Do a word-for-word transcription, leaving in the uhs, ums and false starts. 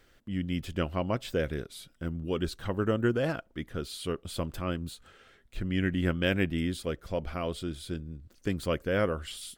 you need to know how much that is and what is covered under that, because sometimes community amenities like clubhouses and things like that are